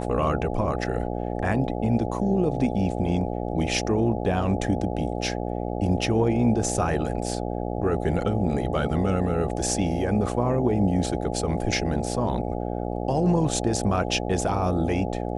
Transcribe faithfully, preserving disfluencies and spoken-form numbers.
for our departure, and in the cool of the evening we strolled down to the beach, enjoying the silence, broken only by the murmur of the sea and the faraway music of some fisherman's song, almost as much as our late